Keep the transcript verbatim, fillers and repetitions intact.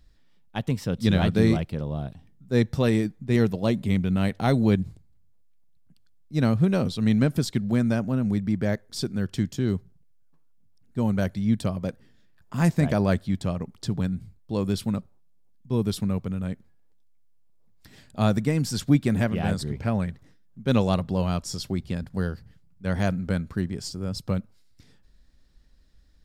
I think so too. You know, I they, do like it a lot. They play. They are the light game tonight. I would. You know, who knows? I mean, Memphis could win that one, and we'd be back sitting there two two, going back to Utah. But I think right. I like Utah to, to win, blow this one up, blow this one open tonight. Uh, the games this weekend haven't yeah, been as compelling. Been a lot of blowouts this weekend where there hadn't been previous to this, but